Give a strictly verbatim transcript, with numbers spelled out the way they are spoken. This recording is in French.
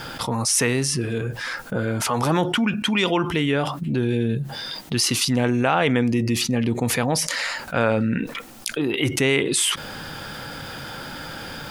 quatre-vingt-seize, euh, euh, enfin vraiment tous tous les role players de de ces finales là et même des, des finales de conférence euh, étaient sous